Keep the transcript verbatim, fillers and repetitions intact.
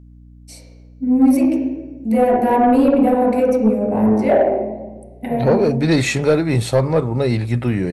Müzik de, denmeyi bile hak etmiyor bence. Ee, Tabii bir de işin garibi insanlar buna ilgi duyuyor.